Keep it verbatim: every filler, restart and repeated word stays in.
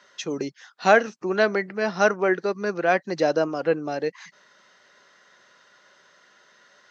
छोड़ी। हर टूर्नामेंट में, हर world cup में विराट ने ज़्यादा मा रन मारे।